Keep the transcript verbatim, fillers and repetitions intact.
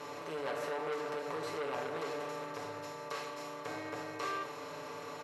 e aumenta considerevolmente.